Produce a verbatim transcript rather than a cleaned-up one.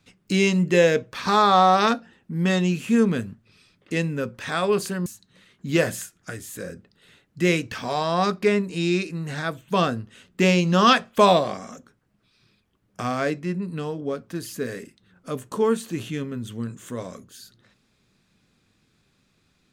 In the pa, many human. In the palace, yes, I said. They talk and eat and have fun. They not fog. I didn't know what to say. Of course the humans weren't frogs.